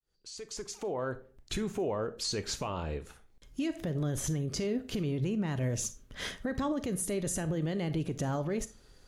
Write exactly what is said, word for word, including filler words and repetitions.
six six four, two four six five. You've been listening to Community Matters. Republican State Assemblyman Andy Goodell recently